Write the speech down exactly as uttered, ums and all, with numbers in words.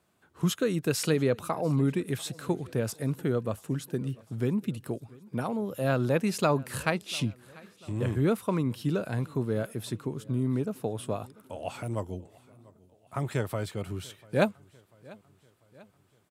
Husker I, da Slavia Prag mødte F C K, deres anfører var fuldstændig vanvittig god? Navnet er Ladislav Krejci. Mm. Jeg hører fra mine kilder, at han kunne være F C K's nye midterforsvar. Åh, oh, han var god. Ham kan jeg faktisk godt huske. Ja.